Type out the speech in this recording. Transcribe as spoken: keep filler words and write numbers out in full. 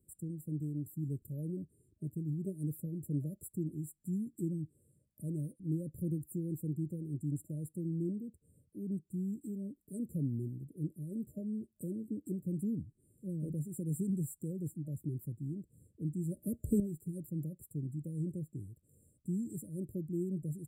von denen viele träumen, natürlich wieder eine Form von Wachstum ist, die in einer Mehrproduktion von Gütern und Dienstleistungen mündet und die in Einkommen mündet. Und Einkommen enden im Konsum. Ja. Das ist ja der Sinn des Geldes, was man verdient. Und diese Abhängigkeit vom Wachstum, die dahinter steht, die ist ein Problem, das ist